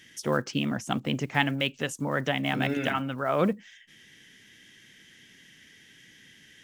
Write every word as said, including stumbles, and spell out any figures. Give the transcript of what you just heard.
store team or something to kind of make this more dynamic mm. down the road.